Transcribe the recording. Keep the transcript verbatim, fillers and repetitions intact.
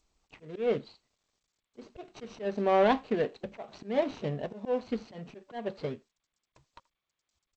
It really is. This picture shows a more accurate approximation of a horse's centre of gravity.